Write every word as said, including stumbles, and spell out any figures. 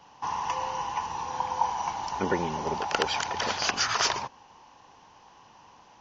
I'm bringing it a little bit closer to the cutscene.